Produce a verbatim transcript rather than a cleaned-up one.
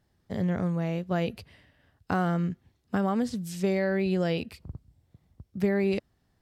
in their own way. Like, um, my mom is very, like, very